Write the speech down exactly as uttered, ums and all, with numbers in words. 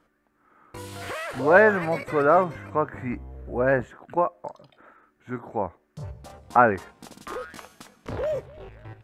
Ouais, montre-toi là. Je crois que... Ouais, je crois. Je crois. Allez.